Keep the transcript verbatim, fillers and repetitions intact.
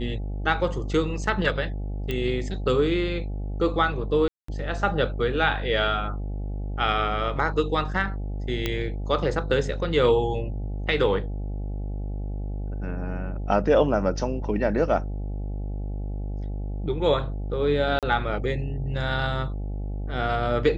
thì đang có chủ trương sáp nhập ấy, thì sắp tới cơ quan của tôi sẽ sáp nhập với lại à, à, ba cơ quan khác, thì có thể sắp tới sẽ có nhiều thay đổi. À, à thế ông làm ở trong khối nhà nước à? Đúng rồi, tôi à, làm ở bên à, à, viện